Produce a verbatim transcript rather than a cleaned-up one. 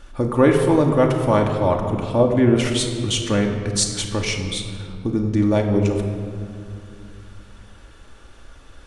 Her grateful and gratified heart could hardly restrain its expressions within the language of